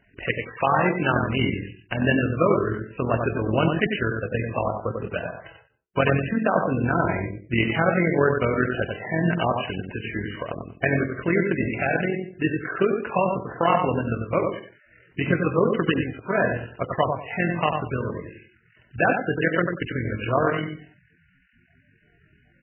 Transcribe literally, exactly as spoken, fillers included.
pick five nominees, and then the voters selected the one picture that they thought was the best. But in two thousand nine, the Academy Award voters had ten options to choose from, and it was clear to the Academy this could cause a problem in the vote, because the votes were being spread across ten possibilities. That's the difference between majority